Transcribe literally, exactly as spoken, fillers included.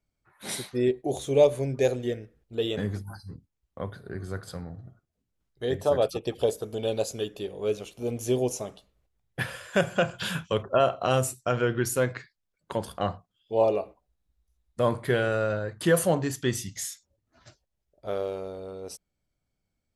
C'était Ursula von der Leyen. Leyen. Exactement. Ok, exactement. Mais ça va, tu Exactement. étais prêt, ça te donner la nationalité. On va dire, je te donne zéro virgule cinq. Donc, un, un, un virgule cinq contre un. Voilà. Donc, euh, qui a fondé SpaceX? Euh,